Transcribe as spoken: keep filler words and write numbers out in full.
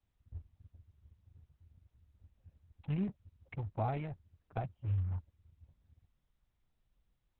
Ты тупая скотина.